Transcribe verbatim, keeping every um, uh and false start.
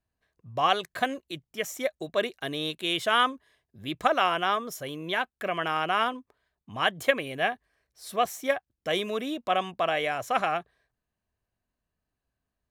बाल्खन् इत्यस्य उपरि अनेकेषां विफलानां सैन्याक्रमणानां माध्यमेन स्वस्य तैमूरीपरम्परया सह